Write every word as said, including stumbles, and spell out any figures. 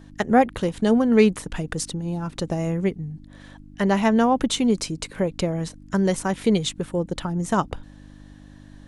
At Radcliffe, no one reads the papers to me after they are written, and I have no opportunity to correct errors unless I finish before the time is up.